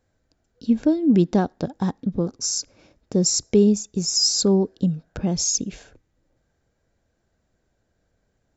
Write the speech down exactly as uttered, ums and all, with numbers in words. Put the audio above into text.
even without the artworks the space is so impressive